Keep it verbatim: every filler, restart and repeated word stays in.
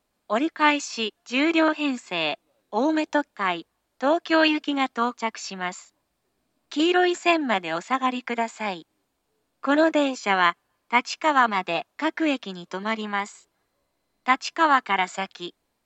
折り返しじゅう両編成、青梅特快、東京行きが到着します。黄色い線までお下がりください。この電車は、立川まで各駅に止まります。立川から先、